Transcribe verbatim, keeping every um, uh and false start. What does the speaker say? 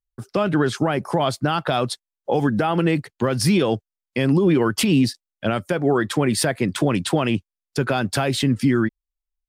thunderous right cross knockouts over Dominic Breazeale and Louis Ortiz. And on February twenty-second, twenty twenty, took on Tyson Fury.